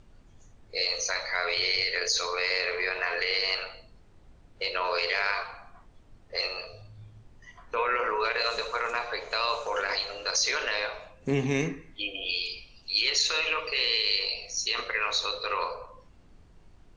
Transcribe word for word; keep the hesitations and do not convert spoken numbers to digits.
en San Javier, El Soberbio, en Alén, en Oberá, en todos los lugares donde fueron afectados por las inundaciones, ¿no? Uh-huh. y, y eso es lo que siempre nosotros